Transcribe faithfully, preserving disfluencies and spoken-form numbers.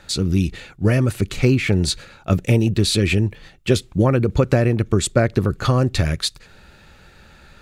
of the ramifications of any decision. Just wanted to put that into perspective or context.